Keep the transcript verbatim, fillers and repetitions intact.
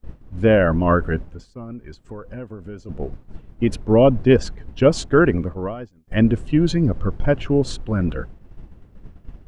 There, Margaret, the sun is forever visible, its broad disk just skirting the horizon and diffusing a perpetual splendor.